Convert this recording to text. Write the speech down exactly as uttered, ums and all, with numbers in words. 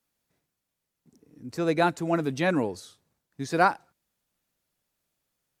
until they got to one of the generals who said, I,